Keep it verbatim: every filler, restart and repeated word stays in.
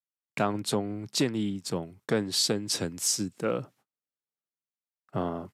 当中建立一种更深层次的呃